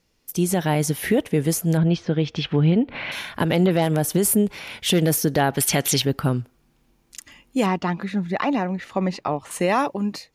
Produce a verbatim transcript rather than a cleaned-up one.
diese Reise führt. Wir wissen noch nicht so richtig, wohin. Am Ende werden wir es wissen. Schön, dass du da bist. Herzlich willkommen. Ja, danke schön für die Einladung. Ich freue mich auch sehr und